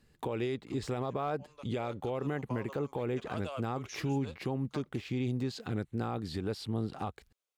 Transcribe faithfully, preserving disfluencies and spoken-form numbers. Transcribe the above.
کالیج اسلام آباد یا گورنمنٹ میڈیکل کالیج اننت ناگ چھُ جوٚم تہٕ کٔشیٖر ہٕنٛدِس اننت ناگ ضلعس منٛز اکھ